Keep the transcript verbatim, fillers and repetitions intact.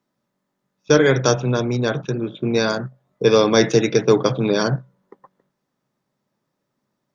Zer gertatzen da min hartzen duzunean edo emaitzarik ez daukazunean?